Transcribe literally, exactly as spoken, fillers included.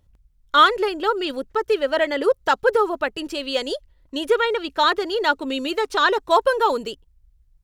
ఆన్లైన్లో మీ ఉత్పత్తి వివరణలు తప్పుదోవ పట్టించేవి అని, నిజమైనవి కాదని నాకు మీ మీద చాలా కోపంగా ఉంది.